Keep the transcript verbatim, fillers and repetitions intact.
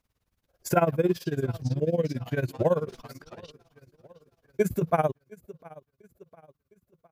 Salvation is more than just works. It's about, it's about, it's about, it's about